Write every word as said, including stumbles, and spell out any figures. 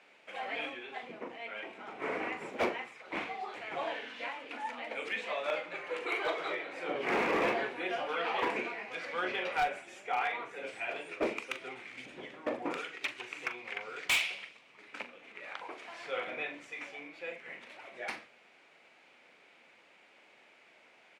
Nobody saw that. Okay, so this version, this version has sky instead of heaven, but the Hebrew word is the same word. Yeah. So, and then sixteen, you said? Yeah.